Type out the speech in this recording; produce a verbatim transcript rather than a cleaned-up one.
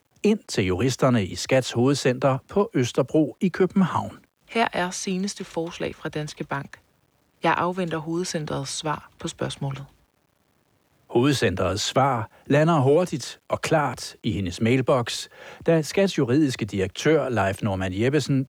ind til juristerne i Skats hovedcenter på Østerbro i København. Her er seneste forslag fra Danske Bank. Jeg afventer hovedcenterets svar på spørgsmålet. Hovedcenterets svar lander hurtigt og klart i hendes mailbox, da Skats juridiske direktør Leif Norman Jeppesen